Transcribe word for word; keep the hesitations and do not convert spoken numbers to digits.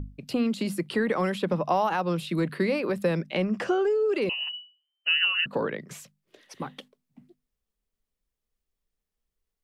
eighteen, she secured ownership of all albums she would create with them, including recordings. Smart.